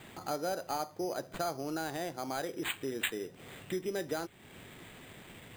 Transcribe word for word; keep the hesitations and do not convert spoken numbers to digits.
अगर आपको अच्छा होना है हमारे इस तेल से, क्योंकि मैं जान